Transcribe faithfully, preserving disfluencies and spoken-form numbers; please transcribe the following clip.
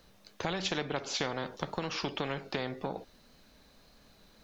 Tale celebrazione ha conosciuto nel tempo